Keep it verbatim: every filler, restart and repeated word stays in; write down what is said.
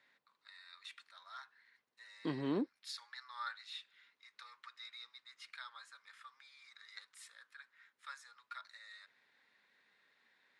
é, hospitalar é, uhum. são menores. Então eu poderia me dedicar mais à minha família e etcétera. Fazendo... É,